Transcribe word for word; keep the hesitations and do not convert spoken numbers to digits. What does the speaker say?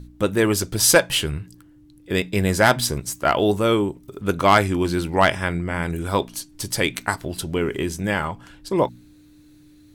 but there is a perception in his absence that although the guy who was his right-hand man who helped to take Apple to where it is now, it's a lot